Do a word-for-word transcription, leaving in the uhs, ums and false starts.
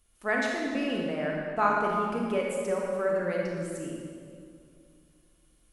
Frenchman, being there, thought that he could get still further into the sea.